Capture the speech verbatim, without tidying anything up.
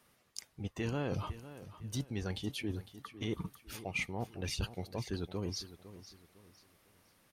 Mes terreurs, dites mes inquiétudes, et, franchement, la circonstance les autorise.